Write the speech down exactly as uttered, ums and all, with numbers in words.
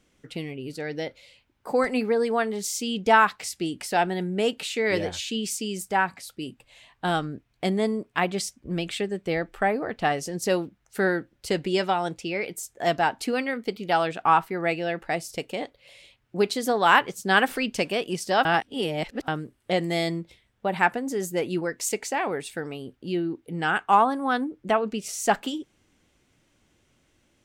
opportunities, or that Courtney really wanted to see Doc speak, so I'm going to make sure yeah. that she sees Doc speak. Um, and then I just make sure that they're prioritized. And so for to be a volunteer, it's about two hundred fifty dollars off your regular price ticket, which is a lot. It's not a free ticket. You still have, uh, yeah. Um, and then what happens is that you work six hours for me. You not all in one. That would be sucky.